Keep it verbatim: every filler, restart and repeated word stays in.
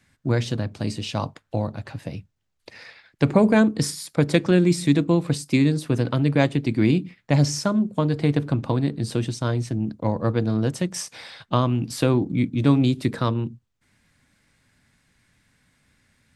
Where should I place a shop or a cafe? The program is particularly suitable for students with an undergraduate degree that has some quantitative component in social science and or urban analytics. Um, so you, you don't need to come